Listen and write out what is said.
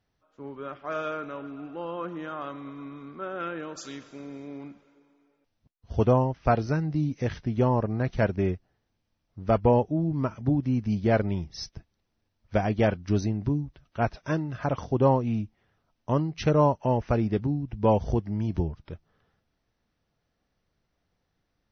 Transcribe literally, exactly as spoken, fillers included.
سبحان الله عما یصفون. خدا فرزندی اختیار نکرده و با او معبودی دیگر نیست و اگر جز این بود قطعاً هر خدایی آن چرا آفریده بود با خود می برد.